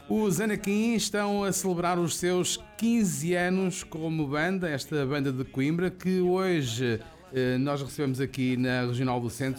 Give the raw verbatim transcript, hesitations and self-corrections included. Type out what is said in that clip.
Os Anakin estão a celebrar os seus quinze anos como banda, esta banda de Coimbra, que hoje eh, nós recebemos aqui na Regional do Centro